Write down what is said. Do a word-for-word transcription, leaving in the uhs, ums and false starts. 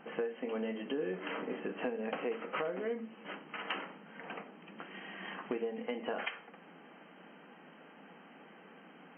First thing we need to do is to turn our key for program. We then enter